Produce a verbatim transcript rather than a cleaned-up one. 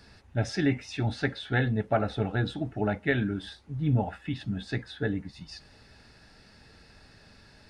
La sélection sexuelle n'est pas la seule raison pour laquelle le dimorphisme sexuel existe.